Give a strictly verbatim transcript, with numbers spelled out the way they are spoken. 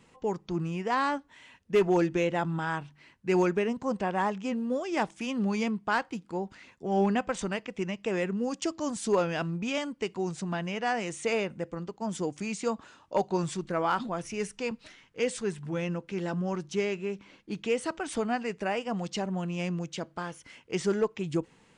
oportunidad de volver a amar, de volver a encontrar a alguien muy afín, muy empático, o una persona que tiene que ver mucho con su ambiente, con su manera de ser, de pronto con su oficio o con su trabajo. Así es que eso es bueno, que el amor llegue y que esa persona le traiga mucha armonía y mucha paz. Eso es lo que yo